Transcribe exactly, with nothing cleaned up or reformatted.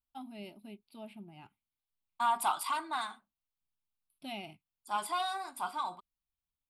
会会做什么呀？啊，早餐吗？对。早餐早餐我不。